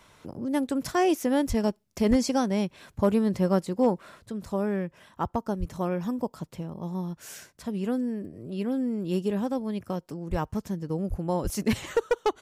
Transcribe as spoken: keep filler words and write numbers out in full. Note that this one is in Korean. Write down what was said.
그냥 좀 차에 있으면 제가 되는 시간에 버리면 돼가지고 좀 덜 압박감이 덜 한 것 같아요. 아, 참 이런 이런 얘기를 하다 보니까 또 우리 아파트한테 너무 고마워지네요.